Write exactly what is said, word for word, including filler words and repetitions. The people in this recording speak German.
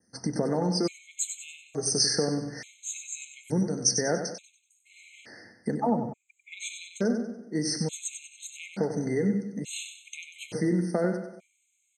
Die Balance, das ist schon wundernswert. Genau. Ich muss einkaufen gehen. Ich auf jeden Fall